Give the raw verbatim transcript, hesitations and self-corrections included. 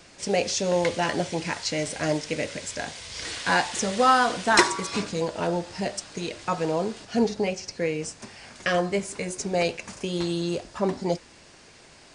to make sure that nothing catches and give it a quick stir. Uh, so while that is cooking, I will put the oven on, one hundred eighty degrees, and this is to make the pumpernickel.